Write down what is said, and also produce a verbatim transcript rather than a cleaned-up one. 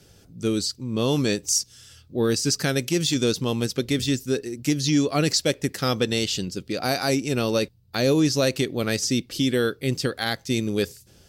those moments, whereas this kind of gives you those moments, but gives you the gives you unexpected combinations of people. I, I you know, like I always like it when I see Peter interacting with